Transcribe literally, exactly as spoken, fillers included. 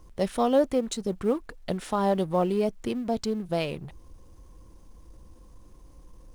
They followed them to the brook and fired a volley at them, but in vain.